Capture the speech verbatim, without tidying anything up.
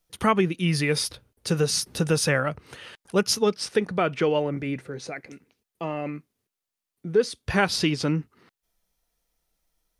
it's probably the easiest to this to this era. Let's let's think about Joel Embiid for a second. Um, this past season,